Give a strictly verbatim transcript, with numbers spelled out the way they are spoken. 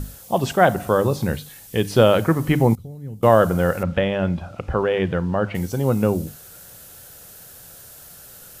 I'll describe it for our listeners. It's uh, a group of people in colonial garb, and they're in a band, a parade, they're marching. Does anyone know